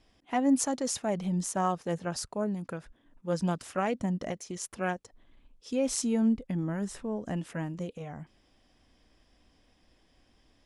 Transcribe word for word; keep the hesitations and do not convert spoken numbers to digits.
Having satisfied himself that Raskolnikov was not frightened at his threat, he assumed a mirthful and friendly air.